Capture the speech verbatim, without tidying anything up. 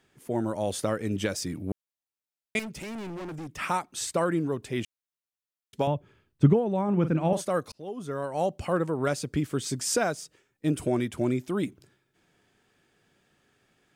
former All-Star in Jesse, maintaining one of the top starting rotations ball to go along with an All-Star closer are all part of a recipe for success in twenty twenty-three.